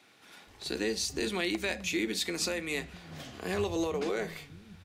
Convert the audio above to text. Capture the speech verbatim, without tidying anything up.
So there's there's my evap tube. It's going to save me a, a hell of a lot of work.